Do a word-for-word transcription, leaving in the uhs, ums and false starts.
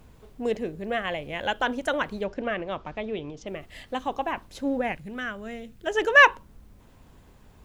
มือถือขึ้นมาอะไรเงี้ยแล้วตอนที่จังหวะที่ยกขึ้นมานึกออกปะก็อยู่อย่างงี้ใช่ไหมแล้วเขาก็แบบชูแหวนขึ้นมาเว้ยแล้วฉันก็แบบ